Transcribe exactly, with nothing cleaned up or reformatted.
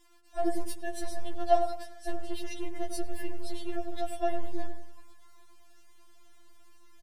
Alle Sitzplätze sind überdacht, sämtliche Stehplätze befinden sich hier unter freiem Himmel.